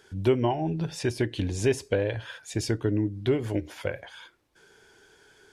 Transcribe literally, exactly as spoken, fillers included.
Demandent, c'est ce qu'ils espèrent, c'est ce que nous devons faire.